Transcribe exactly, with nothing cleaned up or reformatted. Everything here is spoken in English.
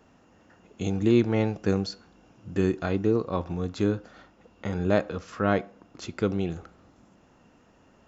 in layman's terms the idea of merger enlarge a Fried Chicken meal